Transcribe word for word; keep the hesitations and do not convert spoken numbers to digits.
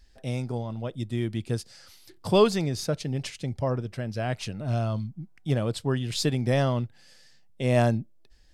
angle on what you do, because closing is such an interesting part of the transaction. Um, you know, it's where you're sitting down and